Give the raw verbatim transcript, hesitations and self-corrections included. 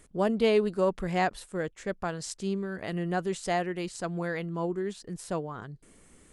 One day we go perhaps for a trip on a steamer, and another Saturday somewhere in motors, and so on.